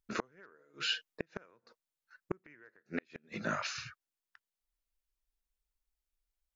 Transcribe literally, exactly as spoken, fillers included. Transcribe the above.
For heroes, they felt, would be recognition enough.